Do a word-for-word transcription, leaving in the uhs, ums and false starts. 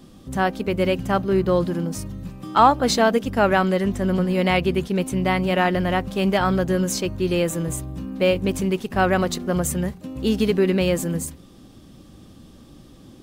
takip ederek tabloyu doldurunuz. A. Aşağıdaki kavramların tanımını yönergedeki metinden yararlanarak kendi anladığınız şekliyle yazınız. B. Metindeki kavram açıklamasını ilgili bölüme yazınız.